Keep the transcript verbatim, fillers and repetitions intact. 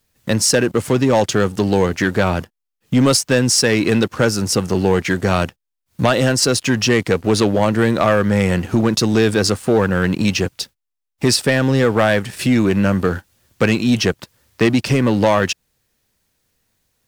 and set it before the altar of the Lord your God. You must then say in the presence of the Lord your God, My ancestor Jacob was a wandering Aramean who went to live as a foreigner in Egypt. His family arrived few in number, but in Egypt they became a large